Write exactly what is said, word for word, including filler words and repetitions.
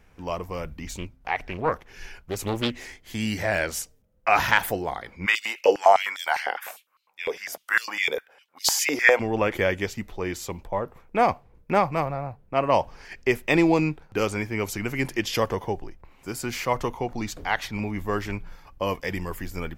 a lot of uh, decent acting work. This movie, he has a half a line, maybe a line and a half. You know, he's barely in it. We see him and we're like, yeah, I guess he plays some part. No, no, no, no, no, not at all. If anyone does anything of significance, it's Sharlto Copley. This is Sharlto Copley's action movie version of Eddie Murphy's The Nutty